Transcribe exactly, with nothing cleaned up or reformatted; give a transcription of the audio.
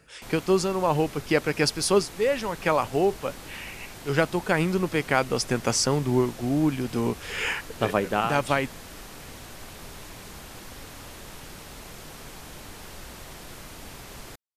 que eu tô usando uma roupa que é para que as pessoas vejam aquela roupa, eu já tô caindo no pecado da ostentação, do orgulho, do da vaidade. Da vaidade.